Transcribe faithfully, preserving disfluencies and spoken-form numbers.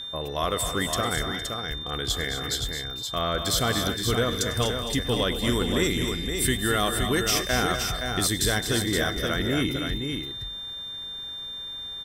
a lot of free time on his hands, uh, decided to put up to help people like you and me figure out which app is exactly the app that I need.